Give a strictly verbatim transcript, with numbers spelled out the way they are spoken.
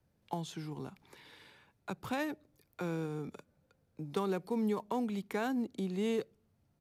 en ce jour-là. Après, euh, dans la communion anglicane, il est